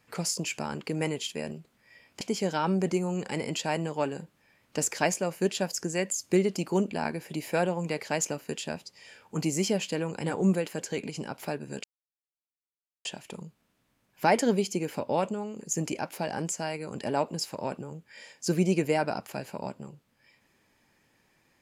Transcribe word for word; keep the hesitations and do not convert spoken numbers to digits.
kostensparend gemanagt werden. Rechtliche Rahmenbedingungen eine entscheidende Rolle. Das Kreislaufwirtschaftsgesetz bildet die Grundlage für die Förderung der Kreislaufwirtschaft und die Sicherstellung einer umweltverträglichen Abfallbewirtschaftung. Weitere wichtige Verordnungen sind die Abfallanzeige- und Erlaubnisverordnung sowie die Gewerbeabfallverordnung.